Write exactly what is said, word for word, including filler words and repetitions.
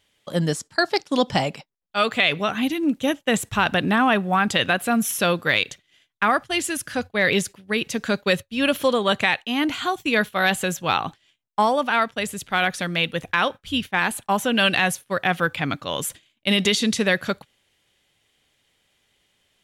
in this perfect little peg. Okay, well, I didn't get this pot, but now I want it. That sounds so great. Our Place's cookware is great to cook with, beautiful to look at, and healthier for us as well. All of Our Place's products are made without P FAS, also known as forever chemicals. In addition to their cook